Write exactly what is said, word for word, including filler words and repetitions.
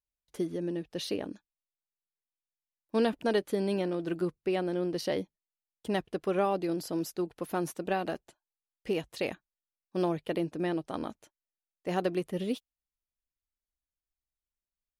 tio minuter sen. Hon öppnade tidningen och drog upp benen under sig. Knäppte på radion som stod på fönsterbrädet. P tre. Hon orkade inte med något annat. Det hade blivit riktigt